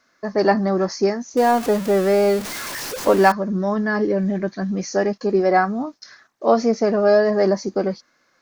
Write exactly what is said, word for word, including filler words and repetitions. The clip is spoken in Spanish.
desde las neurociencias, desde ver por las hormonas, los neurotransmisores que liberamos, o si se lo veo desde la psicología.